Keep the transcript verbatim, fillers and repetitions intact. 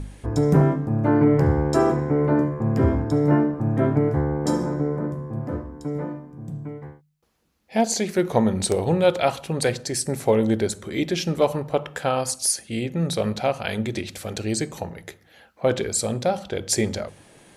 Herzlich willkommen zur hundertachtundsechzigsten Folge des Poetischen Wochenpodcasts Jeden Sonntag ein Gedicht von Therese Krommig. Heute ist Sonntag, der zehnte